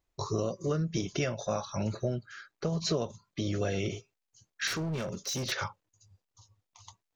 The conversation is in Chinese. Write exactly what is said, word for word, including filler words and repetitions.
和温比电华航空都作比为枢纽机场。